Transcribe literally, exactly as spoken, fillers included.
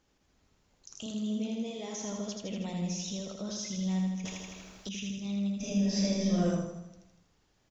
El nivel de las aguas permaneció oscilante y finalmente no se desbordó.